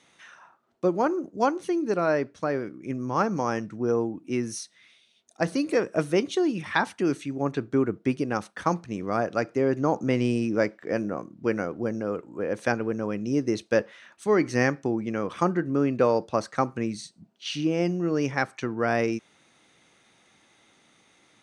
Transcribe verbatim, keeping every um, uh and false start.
But one one thing that I play in my mind, Will, is I think e- eventually you have to if you want to build a big enough company, right? Like there are not many like, and um, we're no, we're no, we're found we're nowhere near this. But for example, you know, hundred million dollar plus companies generally have to raise